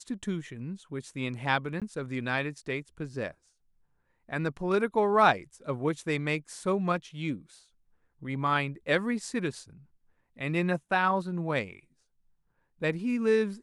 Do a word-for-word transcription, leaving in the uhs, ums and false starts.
institutions which the inhabitants of the United States possess, and the political rights of which they make so much use, remind every citizen, and in a thousand ways, that he lives